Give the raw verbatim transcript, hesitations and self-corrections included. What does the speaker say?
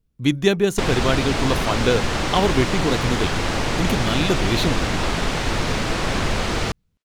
വിദ്യാഭ്യാസ പരിപാടികൾക്കുള്ള ഫണ്ട് അവർ വെട്ടിക്കുറയ്ക്കുന്നതിൽ എനിക്ക് നല്ല ദേഷ്യമുണ്ട്.